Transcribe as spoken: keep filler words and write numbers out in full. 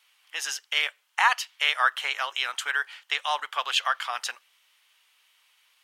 This is a, at A R K L E on Twitter. They all republish our content